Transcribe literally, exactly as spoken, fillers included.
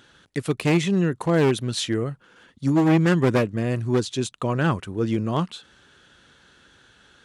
If occasion requires, monsieur, you will remember that man who has just gone out, will you not?"